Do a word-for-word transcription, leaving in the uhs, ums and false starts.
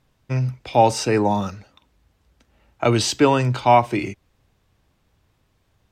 Paul Celan. I was spilling coffee.